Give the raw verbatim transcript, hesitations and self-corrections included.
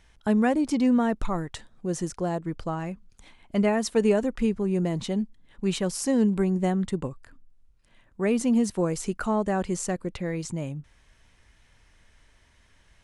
"I'm ready to do my part," was his glad reply. "And as for the other people you mention, we shall soon bring them to book." Raising his voice, he called out his secretary's name.